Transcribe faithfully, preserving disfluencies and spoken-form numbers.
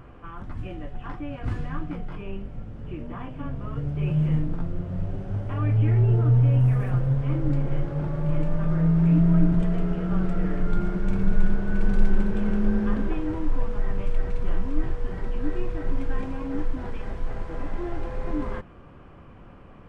In the Tateyama Mountains chain to Daikanbo Station. Our journey will take around ten minutes and cover three point seven kilometers. 安全運行のため、やむなく急停車する場合がありますので、お立ちのお客様は